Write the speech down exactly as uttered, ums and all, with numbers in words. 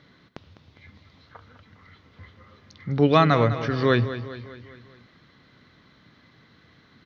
буланова чужой